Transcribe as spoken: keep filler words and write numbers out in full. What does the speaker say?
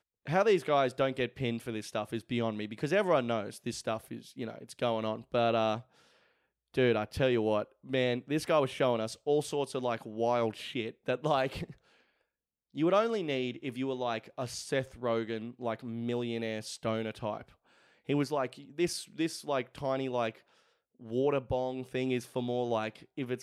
how these guys don't get pinned for this stuff is beyond me, because everyone knows this stuff is, you know, it's going on. But, uh, dude, I tell you what, man, this guy was showing us all sorts of, like, wild shit that, like, you would only need if you were, like, a Seth Rogen, like, millionaire stoner type. He was like, this, this, like, tiny, like, water bong thing is for more, like, if it's